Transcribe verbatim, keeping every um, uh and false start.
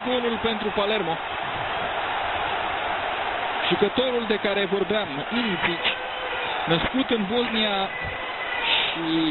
Golul pentru Palermo. Jucătorul de care vorbeam, Ilicic, născut în Bosnia și